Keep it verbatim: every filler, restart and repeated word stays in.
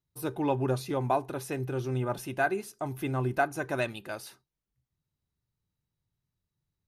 de col·laboració amb altres centres universitaris amb finalitats acadèmiques.